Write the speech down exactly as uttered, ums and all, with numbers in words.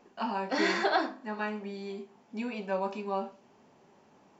uh okay never mind we new in the working world